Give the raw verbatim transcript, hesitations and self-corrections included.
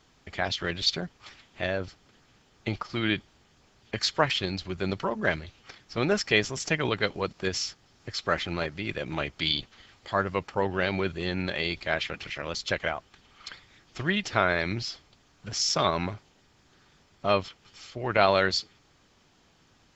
the cash register, have included expressions within the programming. So in this case, let's take a look at what this expression might be that might be part of a program within a cash register. Let's check it out. Three times the sum of four dollars